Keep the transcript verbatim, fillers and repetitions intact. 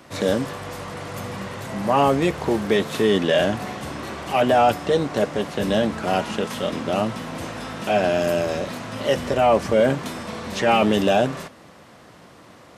Mavi kubbesiyle Alaaddin Tepesi'nin karşısında e, etrafı camiler,